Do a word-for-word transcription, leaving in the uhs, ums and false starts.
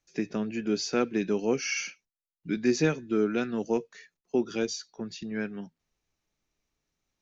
Vaste étendue de sable et de roches, le désert de l'Anauroch progresse continuellement.